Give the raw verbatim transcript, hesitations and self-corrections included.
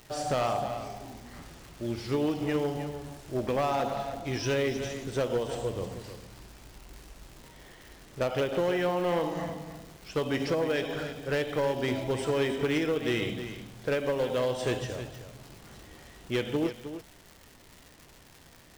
u žudnju, u glad i žeđ za Gospodom. Dakle, to je ono što bi čovjek, rekao bih, po svojoj prirodi trebalo da osjeća. Jer duša